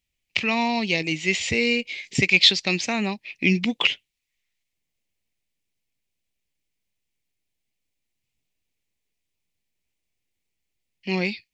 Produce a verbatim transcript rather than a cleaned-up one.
Plans, il y a les essais, c'est quelque chose comme ça, non? Une boucle. Oui.